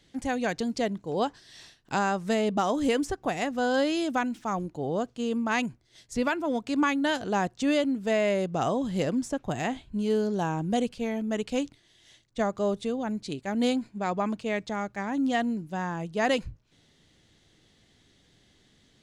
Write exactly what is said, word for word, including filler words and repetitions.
Theo dõi chương trình của à, về bảo hiểm sức khỏe với văn phòng của Kim Anh. Thì văn phòng của Kim Anh đó là chuyên về bảo hiểm sức khỏe như là Medicare, Medicaid cho cô chú anh chị cao niên và Obamacare cho cá nhân và gia đình.